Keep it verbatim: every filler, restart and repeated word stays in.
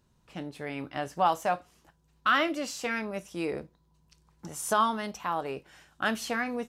can dream as well. So I'm just sharing with you the soul mentality. I'm sharing with